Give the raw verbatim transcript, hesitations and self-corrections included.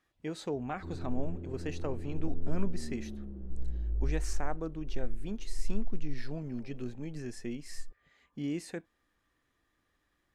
Eu sou o Marcos Ramon e você está ouvindo o Ano Bissexto. Hoje é sábado, dia vinte e cinco de junho de dois mil e dezesseis, e esse é